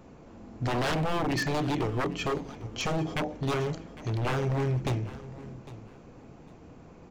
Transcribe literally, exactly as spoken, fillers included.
The library recently did a roadshow on Chew Hock Leong and Leong Yoon Pin.